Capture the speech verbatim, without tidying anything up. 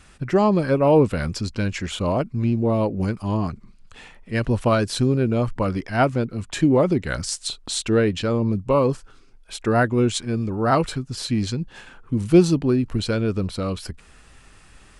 The drama, at all events, as Densher saw it, meanwhile went on, amplified soon enough by the advent of two other guests, stray gentlemen both, stragglers in the rout of the season, who visibly presented themselves to